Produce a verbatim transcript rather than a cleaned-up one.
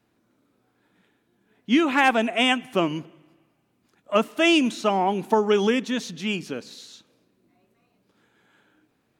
You have an anthem, a theme song for religious Jesus.